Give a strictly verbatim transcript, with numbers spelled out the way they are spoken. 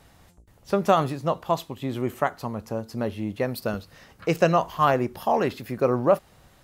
Sometimes it's not possible to use a refractometer to measure your gemstones. If they're not highly polished, if you've got a rough